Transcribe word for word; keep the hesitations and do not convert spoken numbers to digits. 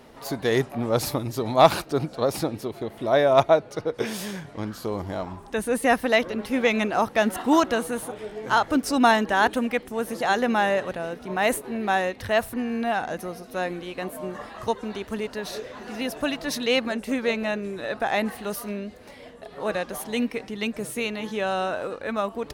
zu daten, was man so macht und was man so für Flyer hat und so, ja. Das ist ja vielleicht in Tübingen auch ganz gut, dass es ab und zu mal ein Datum gibt, wo sich alle mal oder die meisten mal treffen, also sozusagen die ganzen Gruppen, die politisch, die das politische Leben in Tübingen beeinflussen oder das linke, die linke Szene hier immer gut